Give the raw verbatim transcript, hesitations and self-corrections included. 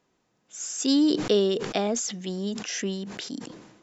C A S V three P